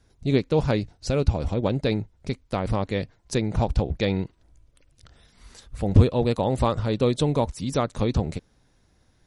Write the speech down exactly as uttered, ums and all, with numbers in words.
呢個亦都係使到台海穩定極大化嘅正確途徑。蓬佩奧嘅講法係對中國指責佢同其